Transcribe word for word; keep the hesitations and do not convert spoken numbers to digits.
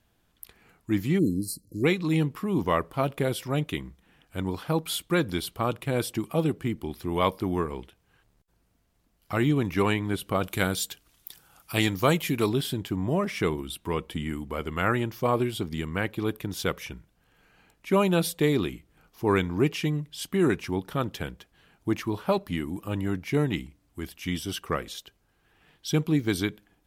Reviews greatly improve our podcast ranking and will help spread this podcast to other people throughout the world. Are you enjoying this podcast? I invite you to listen to more shows brought to you by the Marian Fathers of the Immaculate Conception. Join us daily for enriching spiritual content, which will help you on your journey with Jesus Christ. Simply visit